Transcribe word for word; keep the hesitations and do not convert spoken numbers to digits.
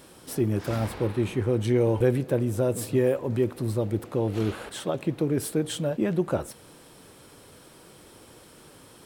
Transport, jeśli chodzi o rewitalizację obiektów zabytkowych, szlaki turystyczne i edukację.